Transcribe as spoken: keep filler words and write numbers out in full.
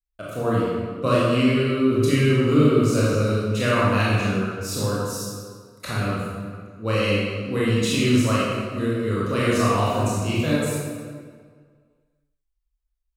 for you, but you do lose as a general manager sorts kind of way where you choose like your, your players on offense and defense.